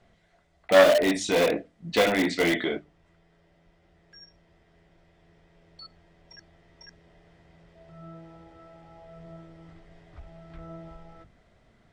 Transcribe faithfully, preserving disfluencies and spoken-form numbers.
but it's uh, generally it's very good.